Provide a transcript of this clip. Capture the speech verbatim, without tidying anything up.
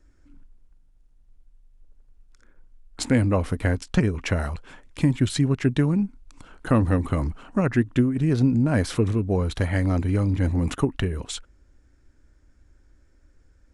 Stand off a cat's tail, child. Can't you see what you're doing? Come, come, come. Roderick Dhu, it isn't nice for little boys to hang on to young gentlemen's coattails.